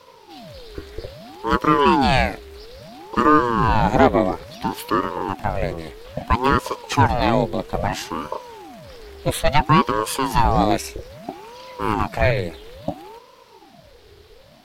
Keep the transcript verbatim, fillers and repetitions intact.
Направление. Грабово. В ту сторону направления. Подняется черное облако большое. И судя по этому, все взорвалось. А, на краю.